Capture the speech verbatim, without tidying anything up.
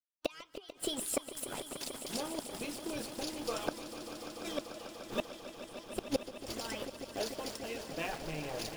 That P T sucks. No, this school is cool though. I just want to play as Batman.